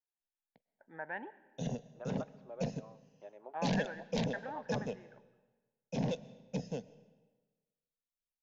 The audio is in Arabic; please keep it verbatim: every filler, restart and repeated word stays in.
مباني. نعمل مركز مباني اه يعني اه ممكن حلوه دي، نحط بس نحط تعملوها من خام عناصر. قد ايه؟